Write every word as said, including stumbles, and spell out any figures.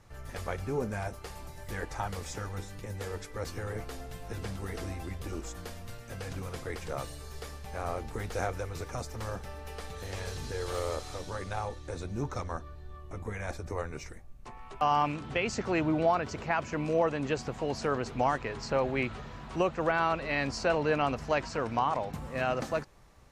And by doing that, their time of service in their express area has been greatly reduced, and they're doing a great job. Uh, great to have them as a customer, and they're uh, uh, right now, as a newcomer, a great asset to our industry. Um, basically, we wanted to capture more than just the full-service market, so we looked around and settled in on the FlexServe model. Uh, the Flex